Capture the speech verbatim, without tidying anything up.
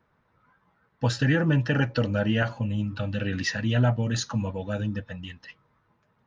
Posteriormente retornaría a Junín donde realizaría labores como abogado independiente.